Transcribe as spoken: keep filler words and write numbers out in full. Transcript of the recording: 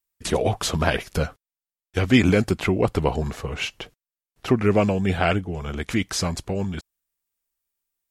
Jag också märkte. Jag ville inte tro att det var hon först. Trodde det var någon i herrgården eller kvicksandsponny.